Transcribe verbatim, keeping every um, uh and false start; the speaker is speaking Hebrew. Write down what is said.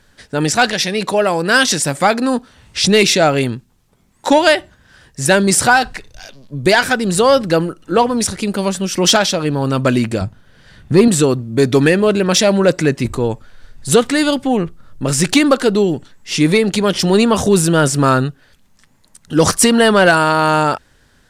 זה המשחק השני כל העונה שספגנו שני שערים. קורה. זה המשחק, ביחד עם זאת, גם לא הרבה משחקים כבשנו שלושה שערים העונה בליגה. ועם זאת, בדומה מאוד למה שהיה מול אתלטיקו, זאת ליברפול. מחזיקים בכדור שבעים, כמעט שמונים אחוז מהזמן, לוחצים להם על, ה...